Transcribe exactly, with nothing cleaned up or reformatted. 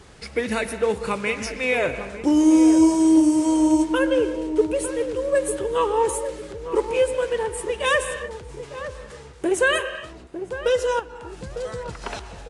Spielt halt doch kein Mensch mehr. Buh. Manni, du bist nicht du, wenn du Hunger hast. Probier's mal mit einem Snickers. Besser? Besser? Besser?